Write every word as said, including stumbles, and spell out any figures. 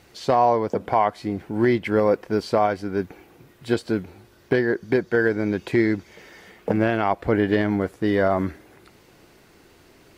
solid with epoxy, re-drill it to the size of the, just a bigger, bit bigger than the tube, and then I'll put it in with the um,